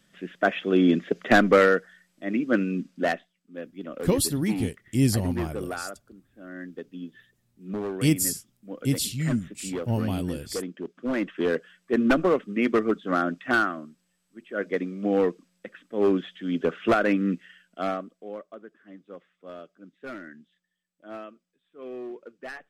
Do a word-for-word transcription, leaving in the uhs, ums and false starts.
especially in September and even last, you know, Costa Rica week, is on my list. There's a lot of concern that these more rain it's, is more, it's the intensity huge of on rain my list. Is getting to a point where there are a number of neighborhoods around town which are getting more exposed to either flooding um, or other kinds of uh, concerns. Um, so that's